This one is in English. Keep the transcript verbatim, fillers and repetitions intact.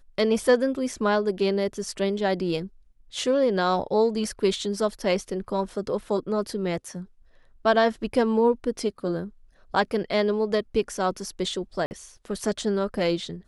and he suddenly smiled again at a strange idea. Surely now all these questions of taste and comfort ought not to matter. But I have become more particular, like an animal that picks out a special place for such an occasion.